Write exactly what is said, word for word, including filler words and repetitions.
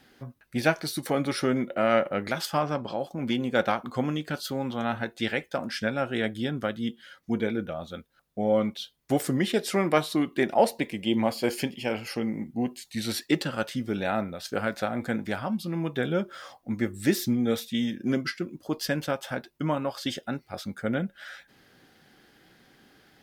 Wie sagtest du vorhin so schön, äh, Glasfaser brauchen weniger Datenkommunikation, sondern halt direkter und schneller reagieren, weil die Modelle da sind. Und wo für mich jetzt schon, was du den Ausblick gegeben hast, das finde ich ja schon gut, dieses iterative Lernen, dass wir halt sagen können, wir haben so eine Modelle und wir wissen, dass die in einem bestimmten Prozentsatz halt immer noch sich anpassen können.